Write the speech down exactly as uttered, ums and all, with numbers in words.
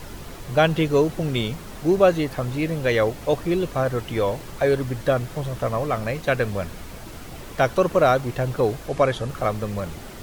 गान्धीखौ फुंनि गु बाजि थामजि रिंगायाव अखिल भारतीय आयुर्बिज्ञान फसंथानाव लांनाय जादोंमोन। डाक्टरफोरा बिथांखौ अपारेसन खालामदोंमोन।